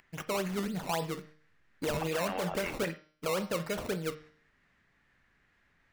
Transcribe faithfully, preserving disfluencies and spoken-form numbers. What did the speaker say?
طيب حاضر، يعني لو انت مكسل لو انت مكسل